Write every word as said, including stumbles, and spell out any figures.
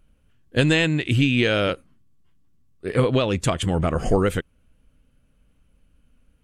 And then he, uh, well, he talks more about her horrific